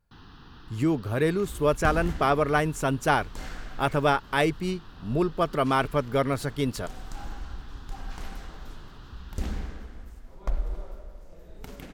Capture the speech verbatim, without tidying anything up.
यो घरेलु स्वचालन पावरलाइन सञ्चार अथवा आइपी मूलपत्र मार्फत गर्न सकिन्छ।